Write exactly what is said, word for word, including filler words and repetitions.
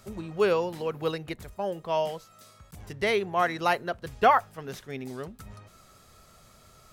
we will, Lord willing, get to phone calls. Today, Marty lighting up the dark from the screening room.